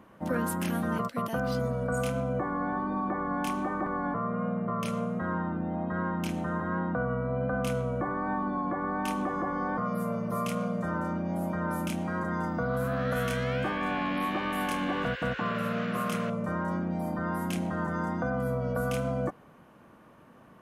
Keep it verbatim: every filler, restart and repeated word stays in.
Bruce Conley Productions.